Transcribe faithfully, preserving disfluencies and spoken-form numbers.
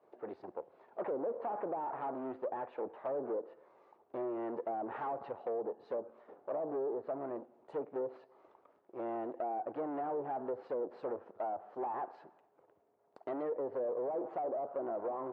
Pretty simple. Okay, let's talk about how to use the actual target and um, how to hold it. So what I'll do is I'm going to take this, and uh, again, now we have this so it's sort of uh, flat, and there is a right side up and a wrong